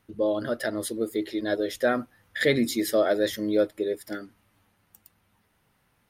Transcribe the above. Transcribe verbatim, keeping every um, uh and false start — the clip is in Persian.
با آنها تناسب فکری نداشتم، خیلی چیزها ازشون یاد گرفتم.